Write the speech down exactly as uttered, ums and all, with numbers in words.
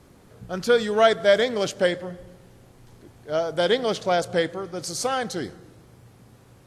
until you write that English paper, uh, that English class paper that's assigned to you.